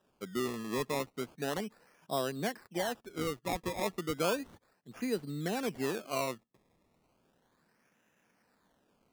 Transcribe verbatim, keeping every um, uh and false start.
Being with us this morning. Our next guest is Doctor Arthur Begos, and she is manager of